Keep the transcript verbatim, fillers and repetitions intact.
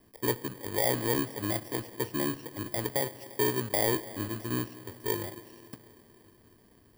collected a wide range of natural specimens and artifacts created by indigenous explorers.